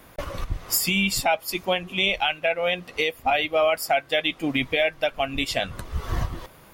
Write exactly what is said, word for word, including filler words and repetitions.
She subsequently underwent a five-hour surgery to repair the condition.